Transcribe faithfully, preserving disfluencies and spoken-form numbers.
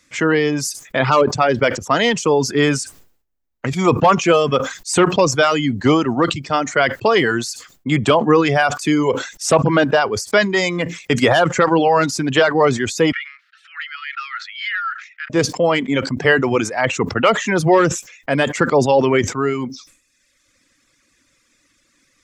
structure is and how it ties back to financials is if you have a bunch of surplus value, good rookie contract players, you don't really have to supplement that with spending. If you have Trevor Lawrence in the Jaguars, you're saving forty million dollars a year at this point, you know, compared to what his actual production is worth, and that trickles all the way through.